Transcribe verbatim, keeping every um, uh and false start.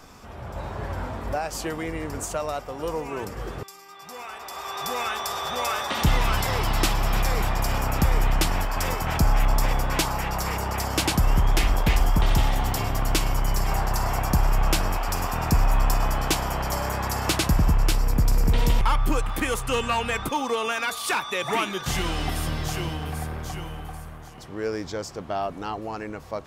Last year, we didn't even sell out the little room. Run, run, run. Put the pistol on that poodle and I shot that. Run the jewels, jewels, jewels. It's really just about not wanting to fuck